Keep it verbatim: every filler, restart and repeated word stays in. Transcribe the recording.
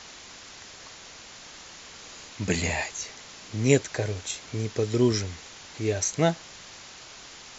Блядь, нет, короче, не подружим, ясно?